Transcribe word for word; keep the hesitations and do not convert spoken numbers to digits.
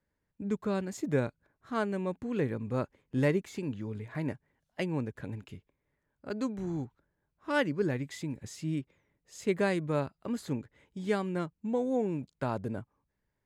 ꯗꯨꯀꯥꯟ ꯑꯁꯤꯗ ꯍꯥꯟꯅ ꯃꯄꯨ ꯂꯩꯔꯝꯕ ꯂꯥꯏꯔꯤꯛꯁꯤꯡ ꯌꯣꯜꯂꯤ ꯍꯥꯏꯅ ꯑꯩꯉꯣꯟꯗ ꯈꯪꯍꯟꯈꯤ, ꯑꯗꯨꯕꯨ ꯍꯥꯏꯔꯤꯕ ꯂꯥꯏꯔꯤꯛꯁꯤꯡ ꯑꯁꯤ ꯁꯦꯒꯥꯏꯕ ꯑꯃꯁꯨꯡ ꯌꯥꯝꯅ ꯃꯑꯣꯡ ꯇꯥꯗꯅ